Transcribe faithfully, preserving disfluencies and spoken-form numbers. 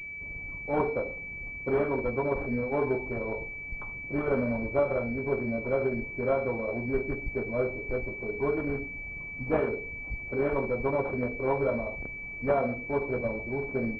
Otac, prijedlog za donošenje odluke o privremenom zabrani izvođenja građevinskih radova u dvije tisuće dvadeset četvrtoj godini. devet. Prijedlog za donošenje programa javnih potreba u društvenim